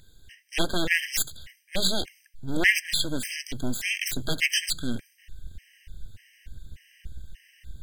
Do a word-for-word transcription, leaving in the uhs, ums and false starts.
D'accord. Moi, je pense, c'est pas ce que...